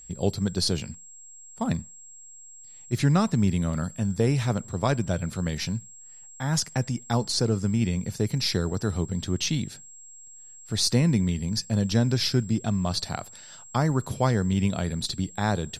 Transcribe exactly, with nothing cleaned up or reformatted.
the ultimate decision. Fine. If you're not the meeting owner and they haven't provided that information, ask at the outset of the meeting if they can share what they're hoping to achieve. For standing meetings, an agenda should be a must-have. I require meeting items to be added to